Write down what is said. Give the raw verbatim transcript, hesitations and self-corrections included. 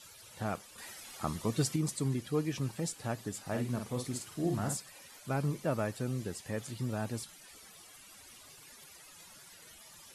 Am Gottesdienst zum liturgischen Festtag des heiligen Apostels Thomas waren Mitarbeitern des Päpstlichen Rates